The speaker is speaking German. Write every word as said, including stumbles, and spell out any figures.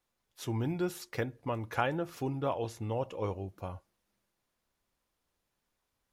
Zumindest kennt man keine Funde aus Nordeuropa.